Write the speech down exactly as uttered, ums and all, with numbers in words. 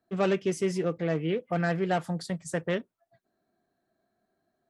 une valeur qui est saisie au clavier, on a vu la fonction qui s'appelle